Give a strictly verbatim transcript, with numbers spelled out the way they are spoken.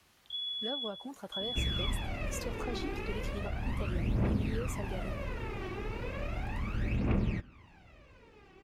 L'œuvre raconte à travers ses textes l'histoire tragique de l'écrivain italien Emilio Salgari.